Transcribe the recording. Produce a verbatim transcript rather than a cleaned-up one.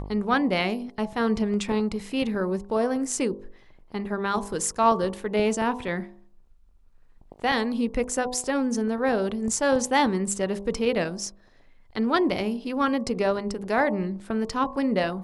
and one day I found him trying to feed her with boiling soup, and her mouth was scalded for days after. Then he picks up stones in the road and sows them instead of potatoes. And one day he wanted to go into the garden from the top window,